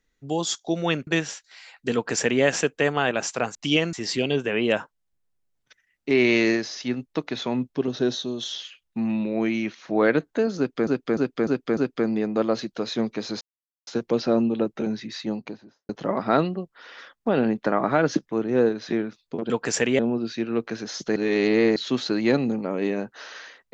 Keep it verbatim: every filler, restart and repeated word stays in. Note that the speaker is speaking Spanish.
¿Vos cómo entiendes de lo que sería ese tema de las transiciones de vida? Eh, siento que son procesos muy fuertes, dep- dep- dep- dep- dependiendo de la situación que se esté pasando, la transición que se esté trabajando. Bueno, ni trabajar se podría decir, Lo que sería podríamos decir lo que se esté sucediendo en la vida.